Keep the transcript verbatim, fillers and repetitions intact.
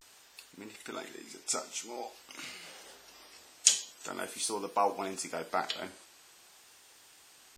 manipulate these a touch more. Don't know if you saw the bolt wanting to go back then.